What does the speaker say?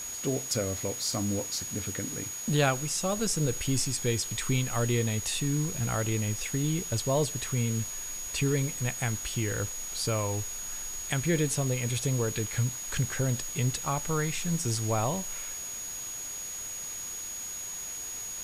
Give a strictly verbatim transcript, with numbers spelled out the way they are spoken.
distort teraflops somewhat significantly. Yeah, we saw this in the P C space between R D N A two and R D N A three, as well as between Turing and Ampere. So Ampere did something interesting where it did con concurrent int operations as well.